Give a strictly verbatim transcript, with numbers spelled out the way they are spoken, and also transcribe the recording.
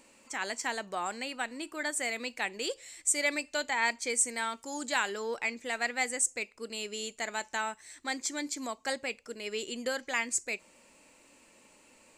చాలా చాలా బాగున్నాయి. ఇవన్నీ కూడా సెరమిక్ అండి. సిరమిక్తో తయారు చేసిన కూజాలు అండ్ ఫ్లవర్ వేజెస్ పెట్టుకునేవి, తర్వాత మంచి మంచి మొక్కలు పెట్టుకునేవి, ఇండోర్ ప్లాంట్స్ పెట్టు